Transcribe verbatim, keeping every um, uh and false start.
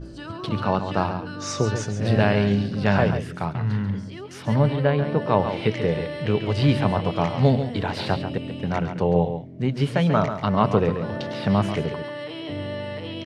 一気に変わったそうですね時代じゃないですか、はいうん、その時代とかを経てるおじい様とかもいらっしゃってってなるとで実際今あの後でお聞きしますけど